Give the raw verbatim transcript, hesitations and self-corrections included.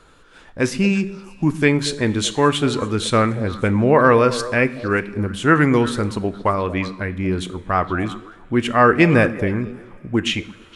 As he who thinks and discourses of the Son has been more or less accurate in observing those sensible qualities, ideas, or properties which are in that thing which he